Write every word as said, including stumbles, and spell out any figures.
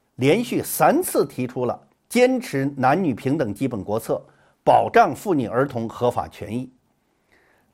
连续三次提出了坚持男女平等基本国策，保障妇女儿童合法权益。